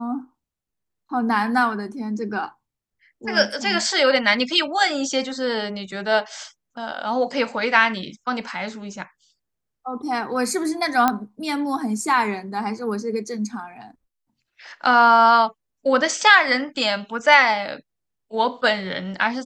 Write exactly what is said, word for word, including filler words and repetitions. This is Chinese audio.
好难呐！我的天，这个这个这个我天，是有点难，你可以问一些，就是你觉得，呃，然后我可以回答你，帮你排除一下。OK，我是不是那种面目很吓人的，还是我是一个正常人？呃，我的吓人点不在我本人，而是